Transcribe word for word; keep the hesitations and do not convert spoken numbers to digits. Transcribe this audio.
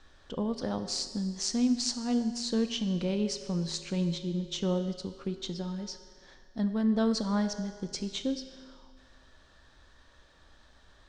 Aught else than the same silent, searching gaze from the strangely mature little creature's eyes. And when those eyes met the teacher's,